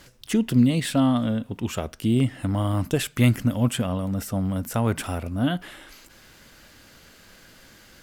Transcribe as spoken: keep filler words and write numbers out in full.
Ciut mniejsza od uszatki, ma też piękne oczy, ale one są całe czarne.